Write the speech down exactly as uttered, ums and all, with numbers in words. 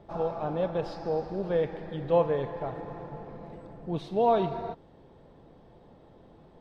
a nebesko uvek i doveka. U svoj